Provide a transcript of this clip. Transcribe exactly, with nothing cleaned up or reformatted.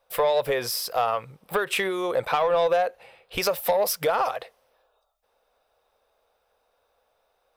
for all of his um, virtue and power and all that, he's a false god.